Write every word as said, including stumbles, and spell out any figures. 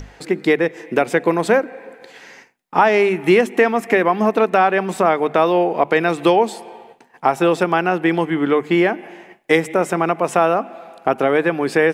que quiere darse a conocer. Hay diez temas que vamos a tratar, hemos agotado apenas dos. Hace dos semanas vimos bibliología, esta semana pasada a través de Moisés